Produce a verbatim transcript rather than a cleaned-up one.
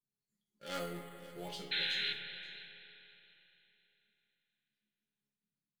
Oh, what a pity.